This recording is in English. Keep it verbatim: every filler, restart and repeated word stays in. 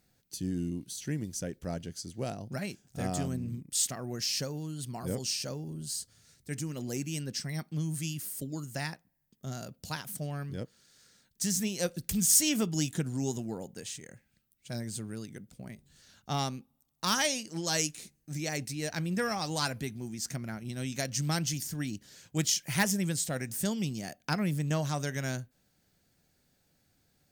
to streaming site projects as well. Right. They're um, doing Star Wars shows, Marvel yep. shows. They're doing a Lady and the Tramp movie for that uh, platform. Yep. Disney uh, conceivably could rule the world this year, which I think is a really good point. Um, I like the idea. I mean, there are a lot of big movies coming out. You know, you got Jumanji three, which hasn't even started filming yet. I don't even know how they're going to...